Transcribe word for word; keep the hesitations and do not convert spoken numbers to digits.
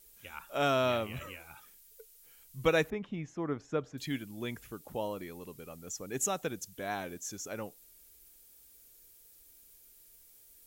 Yeah. Um, yeah, yeah, yeah. But I think he sort of substituted length for quality a little bit on this one. It's not that it's bad. It's just I don't.